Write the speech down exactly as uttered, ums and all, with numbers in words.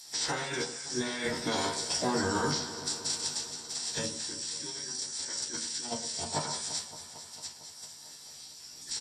Try to flag the corner and secure